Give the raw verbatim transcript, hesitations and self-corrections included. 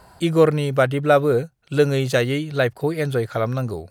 इगरनि बादिब्लाबो लोङै-जायै लाइफखौ एन्जय खालामनांगौ।